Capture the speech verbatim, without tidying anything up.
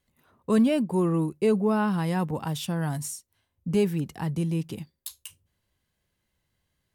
Onye gụrụ egwu aha ya bụ Assurance? David Adeleke